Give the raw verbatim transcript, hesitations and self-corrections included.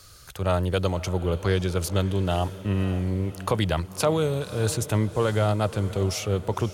która nie wiadomo, czy w ogóle pojedzie ze względu na mm, kowida. Cały system polega na tym, to już pokrótce